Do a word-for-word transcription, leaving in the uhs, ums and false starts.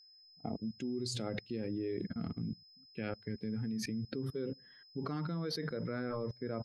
tour start किया ये अ, क्या कहते हैं हनी सिंह, तो फिर वो कहाँ कहाँ वैसे कर रहा है, और फिर आप